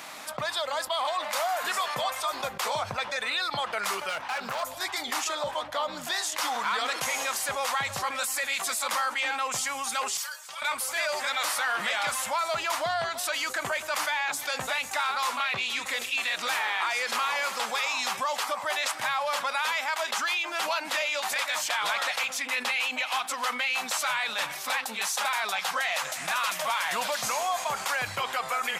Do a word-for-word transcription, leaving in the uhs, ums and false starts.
Pleasure rise my whole world. Leave your thoughts on the door like the real Martin Luther. I'm not thinking you shall overcome this, Junior. I'm the king of civil rights from the city to suburbia. No shoes, no shirt, but I'm still gonna serve ya. Make you swallow your words so you can break the fast. And thank God Almighty you can eat at last. I admire the way you broke the British power, but I have a dream that one day you'll take a shower. Like the H in your name, you ought to remain silent. Flatten your style like bread, non-violent. You would know about bread, Doctor Bernie